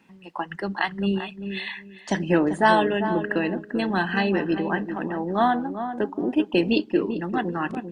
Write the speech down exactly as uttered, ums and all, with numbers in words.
cái quán cơm Annie ấy. Chẳng hiểu sao luôn, buồn cười lắm. Nhưng mà hay bởi vì đồ ăn họ nấu ngon lắm. Tôi cũng thích cái vị kiểu nó ngọt ngọt ấy.